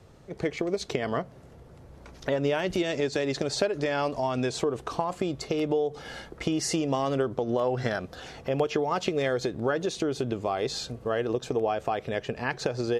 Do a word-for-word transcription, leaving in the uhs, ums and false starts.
A picture with his camera. And the idea is that he's going to set it down on this sort of coffee table P C monitor below him. And what you're watching there is it registers a device, right? It looks for the Wi-Fi connection, accesses it,